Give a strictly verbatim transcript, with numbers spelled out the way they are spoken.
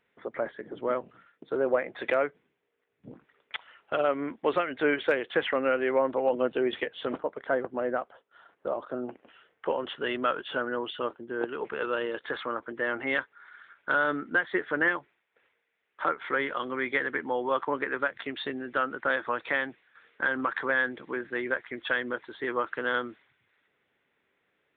for plastic as well. So they're waiting to go. Um, I was hoping to do, say, a test run earlier on, but what I'm going to do is get some proper cable made up that I can put onto the motor terminal, so I can do a little bit of a, a test run up and down here. Um, that's it for now. Hopefully I'm going to be getting a bit more work. I want to get the vacuum cylinder done today if I can, and muck around with the vacuum chamber to see if I can um,